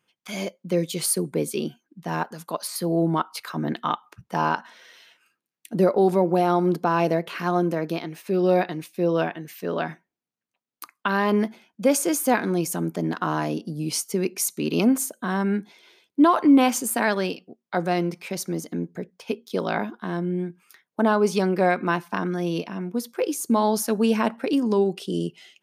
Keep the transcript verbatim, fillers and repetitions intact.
that they're just so busy, that they've got so much coming up, that they're overwhelmed by their calendar getting fuller and fuller and fuller. And this is certainly something I used to experience, um, not necessarily around Christmas in particular. Um, when I was younger, my family um, was pretty small, so we had pretty low-key